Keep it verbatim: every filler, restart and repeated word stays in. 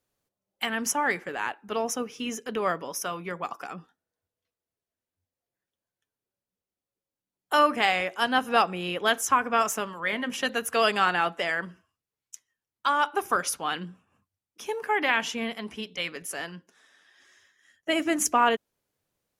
And I'm sorry for that, but also he's adorable, so you're welcome. Okay, enough about me. Let's talk about some random shit that's going on out there. Uh, the first one. Kim Kardashian and Pete Davidson. They've been spotted